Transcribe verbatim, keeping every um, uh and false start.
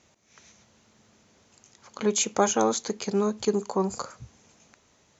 включи пожалуйста кино кинг конг